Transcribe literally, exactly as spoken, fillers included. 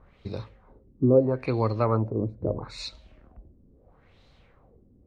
L'olla que guardava entre les cames.